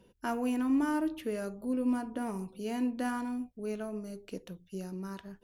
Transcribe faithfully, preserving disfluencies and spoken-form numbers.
Awino maro cweyo agulu madongo pien dano wilo me keto pii amata.